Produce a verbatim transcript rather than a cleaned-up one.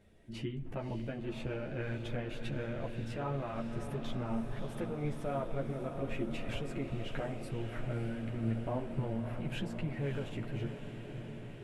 Tam odbędzie się część oficjalna, artystyczna. Z tego miejsca pragnę zaprosić wszystkich mieszkańców gminy Pątnów i wszystkich gości, którzy